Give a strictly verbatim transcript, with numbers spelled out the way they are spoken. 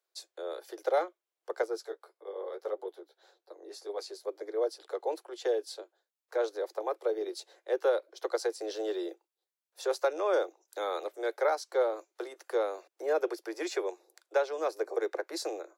э, фильтра, показать, как э, это работает. Там, если у вас есть водонагреватель, как он включается, каждый автомат проверить. Это что касается инженерии. Все остальное, э, например, краска, плитка, не надо быть придирчивым. Даже у нас в договоре прописано,